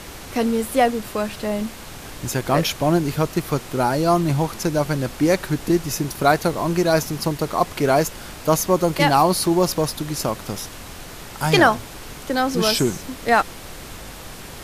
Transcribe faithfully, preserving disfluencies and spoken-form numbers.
Kann ich mir sehr gut vorstellen. Das ist ja ganz äh, spannend. Ich hatte vor drei Jahren eine Hochzeit auf einer Berghütte. Die sind Freitag angereist und Sonntag abgereist. Das war dann ja. genau sowas, was du gesagt hast. Ah, genau, ja. genau sowas. Das ist schön. Ja.